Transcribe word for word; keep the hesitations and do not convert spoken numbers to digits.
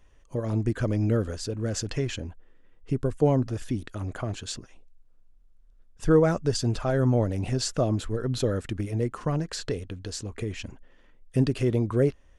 or on becoming nervous at recitation, he performed the feat unconsciously. Throughout this entire morning his thumbs were observed to be in a chronic state of dislocation, indicating great